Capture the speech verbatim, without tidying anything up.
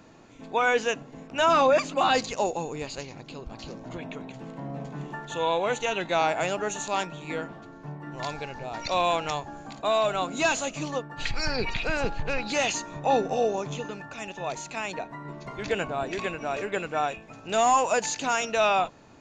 Where is it? No, it's my... Oh, oh, yes, I, I killed him, I killed him. Great, great, great. So, where's the other guy? I know there's a slime here. No, I'm gonna die. Oh, no. Oh, no. Yes, I killed him. Uh, uh, uh, yes. Oh, oh, I killed him kinda twice. Kinda. You're gonna die, you're gonna die, you're gonna die. No, it's kinda...